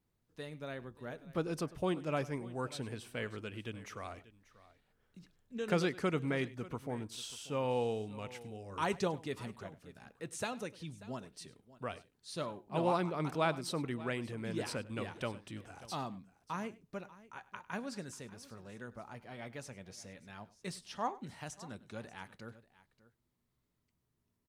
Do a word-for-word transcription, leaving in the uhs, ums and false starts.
thing that I regret. But it's a point that I think works in his favor that he didn't try. Because no, no, no, it could have made the performance so much more. I don't give him credit for that. It sounds like he wanted to. Right. So. Oh, well, I'm I'm glad that somebody reined him in yeah, and said, no, yeah. don't do that. Um, I but I, I was going to say this for later, but I, I I guess I can just say it now. Is Charlton Heston a good actor?